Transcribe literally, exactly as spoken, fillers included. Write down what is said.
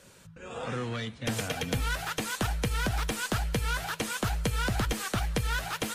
รวยจ้า